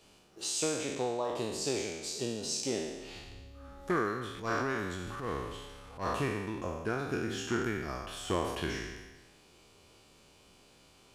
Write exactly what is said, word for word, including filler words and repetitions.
surgical-like incisions in the skin. Birds, like ravens and crows, are capable of delicately stripping out soft tissue.